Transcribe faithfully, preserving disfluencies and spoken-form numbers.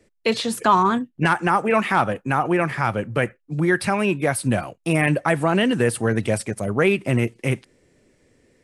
It's just gone. Not, not, we don't have it. Not, we don't have it, but we're telling a guest no. And I've run into this where the guest gets irate and it, it,